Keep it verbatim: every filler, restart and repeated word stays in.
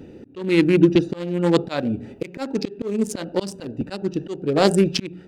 To mi je viduće svojom onovotariji. E kako će to insan ostaviti, kako će to prevazići,